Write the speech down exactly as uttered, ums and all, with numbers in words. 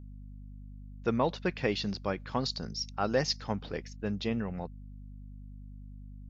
The multiplications by constants are less complex than general multiplications.